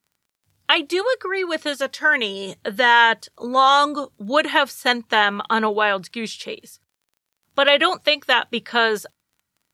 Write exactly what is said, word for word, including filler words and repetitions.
I do agree with his attorney that Long would have sent them on a wild goose chase. But I don't think that because